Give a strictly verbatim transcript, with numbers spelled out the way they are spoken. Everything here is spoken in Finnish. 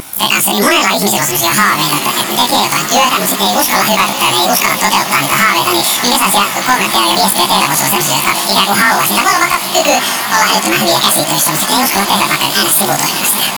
sen kanssa, niin monella ihmisellä on sellaisia haaveita, että ne tekee jotain työtä, mutta sitten ei uskalla hyväksyä, ne ei uskalla toteuttaa niitä haaveita, niin, niin ne sellaisia kommentteja ja viestejä teillä voisi olla sellaisia, jotka ikään kuin haluaa. Niitä voi olla vaikka kyky olla älyttömän hyviä käsitöissä, mutta sitten ei uskalla tehdä vaikka ns. Sivutoimista.